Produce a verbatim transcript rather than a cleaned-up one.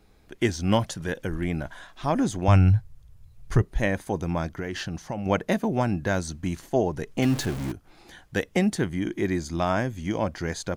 is not the arena. How does one prepare for the migration from whatever one does before the interview? The interview, it is live, you are dressed up